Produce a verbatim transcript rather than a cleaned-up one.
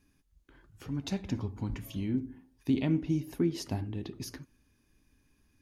From a technical point of view, the M P three standard is completely